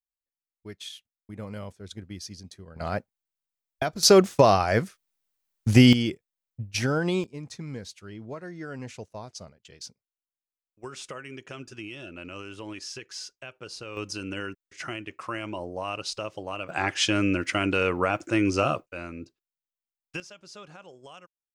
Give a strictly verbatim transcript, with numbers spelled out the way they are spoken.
which we don't know if there's going to be a season two or not. Episode five, the journey into mystery. What are your initial thoughts on it, Jason? We're starting to come to the end. I know there's only six episodes and they're trying to cram a lot of stuff, a lot of action. They're trying to wrap things up. And this episode had a lot of